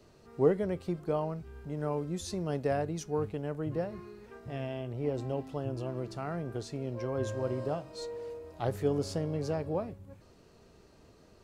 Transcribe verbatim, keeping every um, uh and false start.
We're going to keep going. You know, you see my dad, he's working every day, and he has no plans on retiring because he enjoys what he does. I feel the same exact way.